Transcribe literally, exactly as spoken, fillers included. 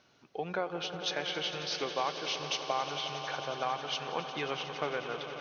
ungarischen, tschechischen, slowakischen, spanischen, katalanischen und irischen verwendet.